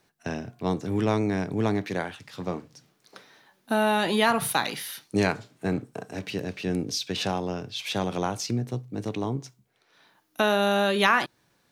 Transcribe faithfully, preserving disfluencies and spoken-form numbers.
Uh, want hoe lang, uh, hoe lang heb je daar eigenlijk gewoond? Uh, een jaar of vijf. Ja, en uh, heb je, heb je een speciale, speciale relatie met dat, met dat land? Uh, ja,